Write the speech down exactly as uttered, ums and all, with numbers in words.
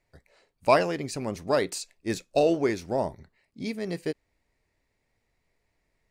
Violating someone's rights is always wrong, even if it